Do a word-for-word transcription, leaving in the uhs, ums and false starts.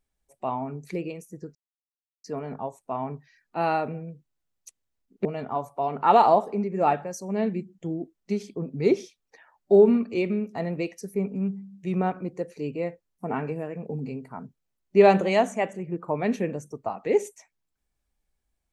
aufbauen, Pflegeinstitutionen aufbauen, ähm, aufbauen, aber auch Individualpersonen wie du, dich und mich, um eben einen Weg zu finden, wie man mit der Pflege von Angehörigen umgehen kann. Lieber Andreas, herzlich willkommen. Schön, dass du da bist.